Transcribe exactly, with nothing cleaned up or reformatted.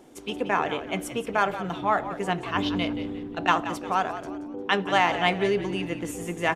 speak about it and speak about it from the heart because I'm passionate about this product. I'm glad, and I really believe that this is exactly